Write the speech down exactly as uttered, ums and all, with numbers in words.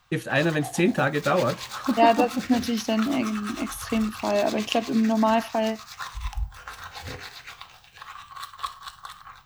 Hilft einer, wenn es zehn Tage dauert? Ja, das ist natürlich dann ein Extremfall. Aber ich glaube, im Normalfall